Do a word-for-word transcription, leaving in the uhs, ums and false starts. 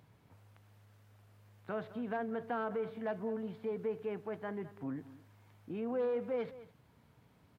Tos qui va me tomber sur la goule, il s'est béqué pour un nœud de poule. Il ouais,